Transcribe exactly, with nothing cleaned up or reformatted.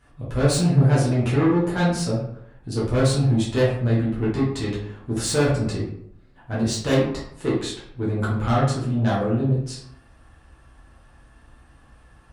A person who has an incurable cancer is a person whose death may be predicted with certainty and his state fixed within comparatively narrow limits.